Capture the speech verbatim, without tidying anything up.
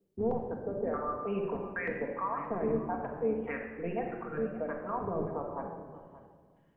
Mūsu sociālā tīkla Facebook kontā jūs atradīsiet lietu, kuras varat nobalsot par